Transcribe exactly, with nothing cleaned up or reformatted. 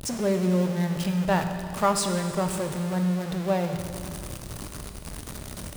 Presently the old man came back, crosser and gruffer than when he went away.